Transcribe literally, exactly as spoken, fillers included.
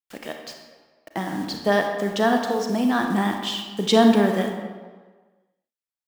forget, and that their genitals may not match the gender that